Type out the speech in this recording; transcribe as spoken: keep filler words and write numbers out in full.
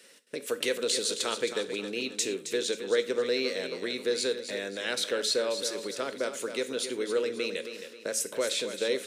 I think forgiveness is a topic that we need to visit regularly and revisit and ask ourselves, if we talk about forgiveness, do we really mean it? That's the question today.